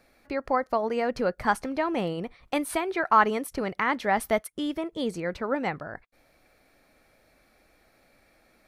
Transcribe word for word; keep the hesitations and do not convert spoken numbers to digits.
your portfolio to a custom domain and send your audience to an address that's even easier to remember.